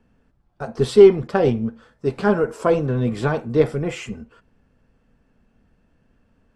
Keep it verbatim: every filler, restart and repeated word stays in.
At the same time, they cannot find an exact definition